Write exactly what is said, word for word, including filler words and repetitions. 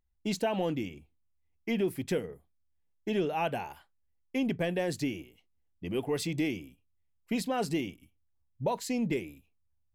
Easter Monday, Eid al-Fitr, Eid al-Adha, Independence Day, Democracy Day, Christmas Day, Boxing Day,